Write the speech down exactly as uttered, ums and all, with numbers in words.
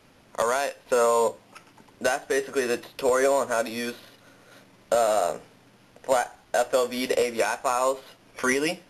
Alright, so that's basically the tutorial on how to use uh, flat F L V'd A V I files freely.